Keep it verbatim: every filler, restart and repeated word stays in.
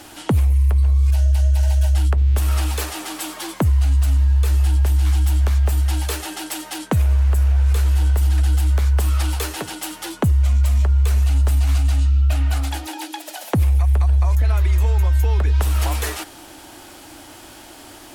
How can I be homophobic?